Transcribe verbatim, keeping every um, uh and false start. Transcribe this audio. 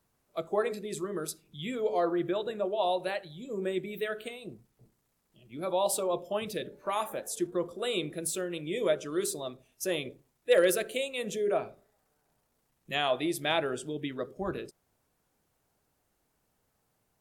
According to these rumors, you are rebuilding the wall that you may be their king. And you have also appointed prophets to proclaim concerning you at Jerusalem, saying, 'There is a king in Judah.' Now these matters will be reported